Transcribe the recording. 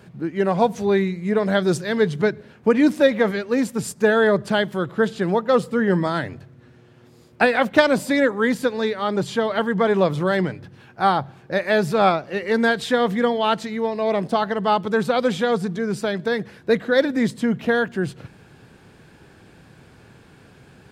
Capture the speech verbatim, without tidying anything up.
You know, hopefully you don't have this image, but when you think of at least the stereotype for a Christian, what goes through your mind? I, I've kind of seen it recently on the show Everybody Loves Raymond. Uh, as uh, in that show, if you don't watch it, you won't know what I'm talking about, but there's other shows that do the same thing. They created these two characters